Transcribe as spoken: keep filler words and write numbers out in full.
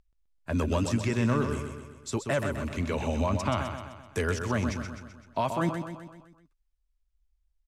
And the ones who get in early, so everyone can go home on time. There's Grainger, offering...